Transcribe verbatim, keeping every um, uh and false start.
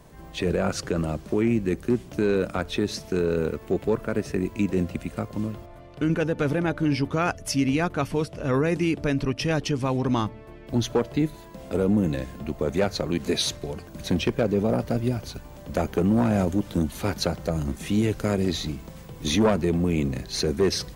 cerească înapoi decât acest popor care se identifica cu noi. Încă de pe vremea când juca, Țiriac a fost ready pentru ceea ce va urma. Un sportiv rămâne, după viața lui de sport, îți începe adevărata viață. Dacă nu ai avut în fața ta, în fiecare zi, ziua de mâine, să vezi